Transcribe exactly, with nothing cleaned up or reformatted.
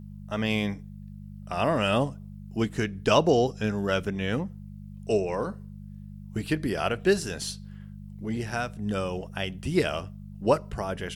I mean, I don't know. We could double in revenue, or we could be out of business. We have no idea what projects